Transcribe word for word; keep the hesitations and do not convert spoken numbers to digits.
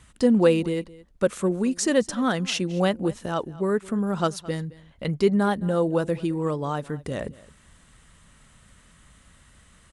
and waited, but for weeks at a time she went without word from her husband and did not know whether he were alive or dead.